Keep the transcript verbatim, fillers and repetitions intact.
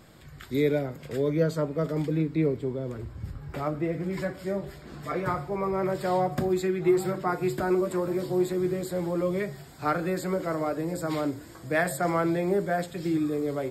ये रहा, हो गया सबका कंप्लीट ही हो चुका है भाई। तो आप देख भी सकते हो भाई, आपको मंगाना चाहो आप कोई से भी देश में, पाकिस्तान को छोड़ के कोई से भी देश में बोलोगे, हर देश में करवा देंगे सामान, बेस्ट सामान देंगे, बेस्ट डील देंगे भाई।